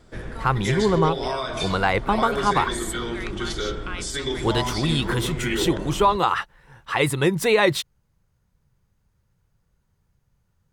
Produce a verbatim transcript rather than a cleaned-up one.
他迷路了吗？我们来帮帮他吧。我的厨艺可是举世无双啊，孩子们最爱吃。